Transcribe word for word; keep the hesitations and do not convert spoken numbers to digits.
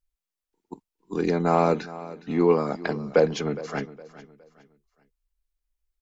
Leonhard Euler and Benjamin Frank.